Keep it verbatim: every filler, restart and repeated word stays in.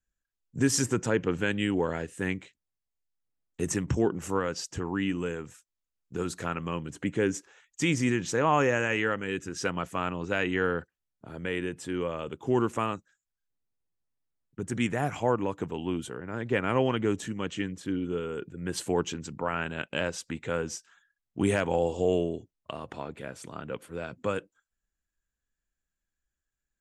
this is the type of venue where I think it's important for us to relive those kind of moments, because it's easy to just say, oh, yeah, that year I made it to the semifinals. That year I made it to uh, the quarterfinals. But to be that hard luck of a loser, and again, I don't want to go too much into the, the misfortunes of Brian S., because we have a whole uh, podcast lined up for that. But